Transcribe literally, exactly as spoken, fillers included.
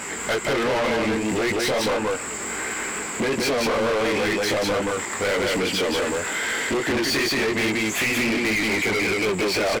I put it on in late summer, midsummer, early late summer, that was midsummer. Looking to see maybe feeding the bees and getting a little bit out.